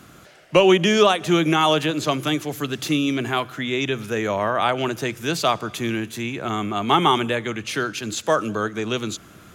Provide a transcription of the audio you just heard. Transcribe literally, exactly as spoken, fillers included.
But we do like to acknowledge it, and so I'm thankful for the team and how creative they are. I want to take this opportunity. Um, uh, my mom and dad go to church in Spartanburg. They live in